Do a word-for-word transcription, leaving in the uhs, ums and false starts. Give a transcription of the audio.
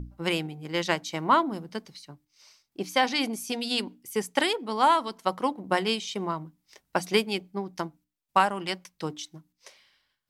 времени, лежачая мама и вот это все. И вся жизнь семьи сестры была вот вокруг болеющей мамы. Последние, ну, там, пару лет точно.